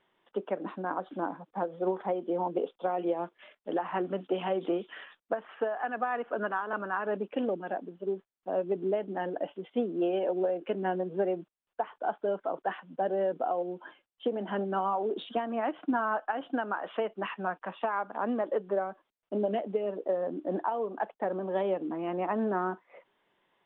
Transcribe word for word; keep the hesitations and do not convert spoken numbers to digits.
افتكر نحن عشنا هالظروف هيدي هون باستراليا لهالمده هيدي، بس انا بعرف ان العالم العربي كله مرق بظروف ببلادنا الاساسيه، وكنا ننضرب تحت قصف او تحت ضرب او شيء من هالنوع، يعني عشنا عشنا مأساة. نحن كشعب عندنا القدره انه نقدر نقاوم اكثر من غيرنا، يعني عندنا